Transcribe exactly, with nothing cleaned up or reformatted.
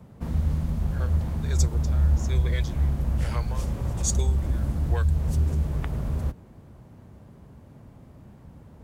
Her is a retired civil engineer, and her mom is a school worker.